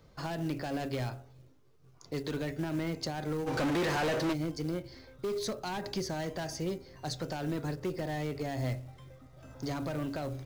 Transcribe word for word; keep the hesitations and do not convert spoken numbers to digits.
बाहर निकाला गया। इस दुर्घटना में चार लोग गंभीर हालत में हैं, जिन्हें एक सौ आठ की सहायता से अस्पताल में भर्ती कराया गया है, जहां पर उनका